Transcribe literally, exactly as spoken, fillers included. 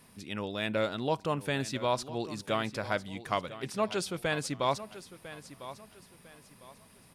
in Orlando, and Locked On Fantasy Basketball is going to have you covered. It's not just for fantasy basketball.